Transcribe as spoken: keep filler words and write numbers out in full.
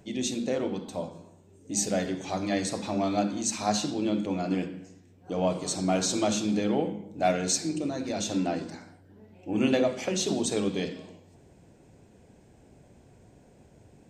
이르신 때로부터 이스라엘이 광야에서 방황한 이 사십오 년 동안을 여호와께서 말씀하신 대로 나를 생존하게 하셨나이다. 오늘 내가 팔십오 세로 돼